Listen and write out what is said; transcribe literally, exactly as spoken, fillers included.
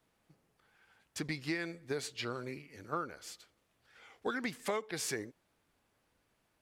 to begin this journey in earnest. We're going to be focusing